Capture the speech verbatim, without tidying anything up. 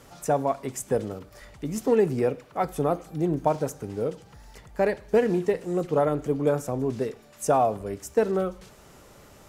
țeava externă. Există un levier acționat din partea stângă care permite înlăturarea întregului ansamblu de țeavă externă